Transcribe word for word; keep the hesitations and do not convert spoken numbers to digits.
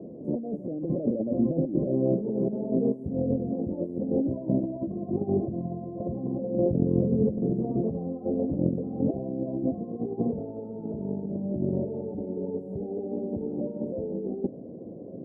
Começando o programa Viva a Vida.